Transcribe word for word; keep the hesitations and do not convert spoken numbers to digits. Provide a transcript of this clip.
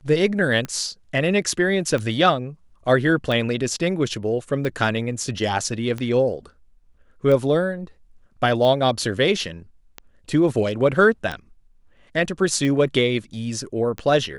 The ignorance and inexperience of the young are here plainly distinguishable from the cunning and sagacity of the old, who have learned, by long observation, to avoid what hurt them, and to pursue what gave ease or pleasure.